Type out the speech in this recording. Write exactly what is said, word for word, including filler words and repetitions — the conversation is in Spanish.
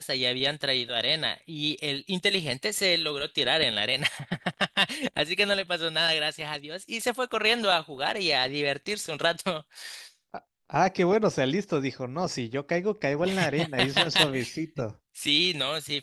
y habían traído arena y el inteligente se logró tirar en la arena. Así que no le pasó nada, gracias a Dios, y se fue corriendo a jugar y a divertirse un rato. Ah, ah, qué bueno, o sea, listo, dijo, no, si yo caigo, caigo en la arena, y eso es suavecito. Sí, no, sí,